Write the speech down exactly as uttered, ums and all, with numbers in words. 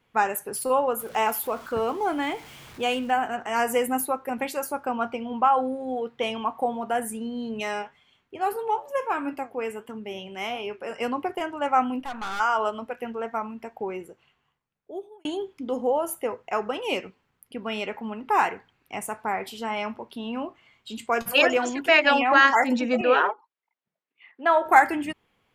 várias pessoas, é a sua cama, né? E ainda, às vezes, na sua, na frente da sua cama tem um baú, tem uma cômodazinha. E nós não vamos levar muita coisa também, né? Eu, eu não pretendo levar muita mala, não pretendo levar muita coisa. O ruim do hostel é o banheiro, que o banheiro é comunitário. Essa parte já é um pouquinho... A gente pode escolher um... Se pegar um quarto individual? Não, o quarto individual